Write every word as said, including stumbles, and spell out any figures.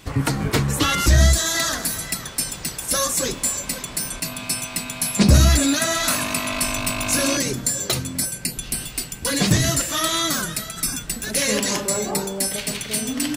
It's like sugar, so sweet. Good enough to eat. When you feel the fun, I get it.